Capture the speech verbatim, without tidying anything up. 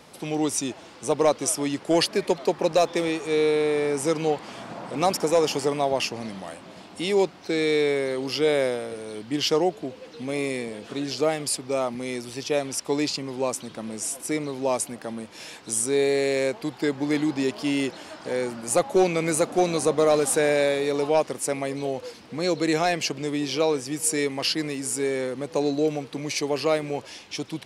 В тому році забрати свої кошти, тобто продати зерно. Нам сказали, що зерна вашого немає. І от вже більше року ми приїжджаємо сюди, ми зустрічаємося з колишніми власниками, з цими власниками. Тут були люди, які законно, незаконно забирали цей елеватор, це майно. Ми оберігаємо, щоб не виїжджали звідси машини із металоломом, тому що вважаємо, що тут